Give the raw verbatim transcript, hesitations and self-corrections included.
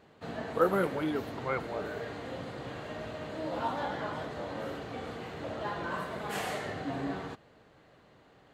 Where am I waiting for my water?